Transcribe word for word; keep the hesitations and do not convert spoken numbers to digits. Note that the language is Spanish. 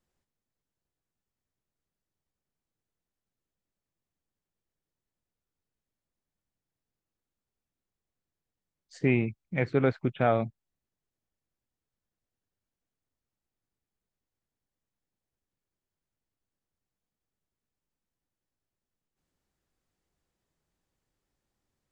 Sí, eso lo he escuchado.